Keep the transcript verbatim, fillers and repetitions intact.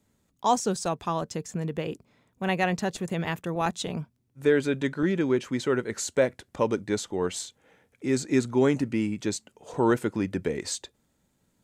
also saw politics in the debate when I got in touch with him after watching. There's a degree to which we sort of expect public discourse is is going to be just horrifically debased.